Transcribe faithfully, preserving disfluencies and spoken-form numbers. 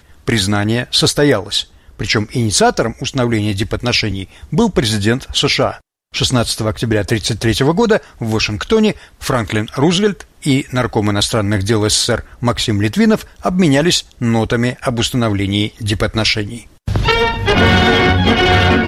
Признание состоялось. Причем инициатором установления дипотношений был президент США. шестнадцатого октября тысяча девятьсот тридцать третьего года в Вашингтоне Франклин Рузвельт и нарком иностранных дел СССР Максим Литвинов обменялись нотами об установлении дипотношений.